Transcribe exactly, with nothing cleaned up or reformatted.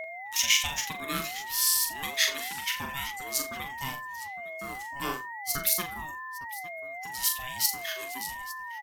přečteš to video s menšími chybičkami, zapomeňte to na Substacku, to stojí strašně peněz.